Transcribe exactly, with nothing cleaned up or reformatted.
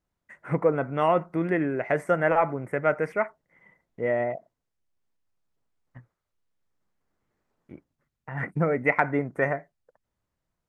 وكنا بنقعد طول الحصة نلعب ونسيبها تشرح. يا- دي حد ينتهي.